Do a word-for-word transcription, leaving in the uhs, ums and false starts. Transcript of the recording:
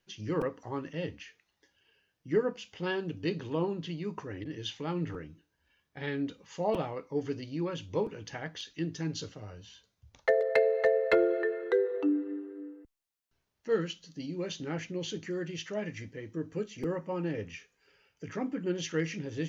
Europe on edge. Europe's planned big loan to Ukraine is floundering, and fallout over the U S boat attacks intensifies. First, the U S National Security Strategy paper puts Europe on edge. The Trump administration has issued